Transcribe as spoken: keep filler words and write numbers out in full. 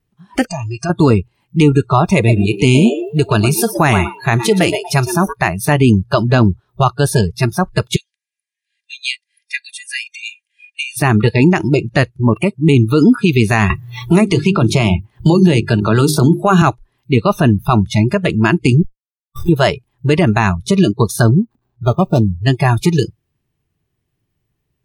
Tất cả người cao tuổi đều được có thẻ bảo hiểm y tế, được quản lý sức khỏe, khám chữa bệnh, chăm sóc tại gia đình, cộng đồng hoặc cơ sở chăm sóc tập trung. Tuy nhiên, theo các chuyên gia y tế, để giảm được gánh nặng bệnh tật một cách bền vững khi về già, ngay từ khi còn trẻ, mỗi người cần có lối sống khoa học để góp phần phòng tránh các bệnh mãn tính. Như vậy mới đảm bảo chất lượng cuộc sống và góp phần nâng cao chất lượng